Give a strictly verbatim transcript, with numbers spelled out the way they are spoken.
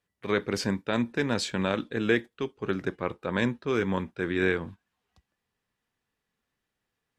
Representante Nacional electo por el departamento de Montevideo.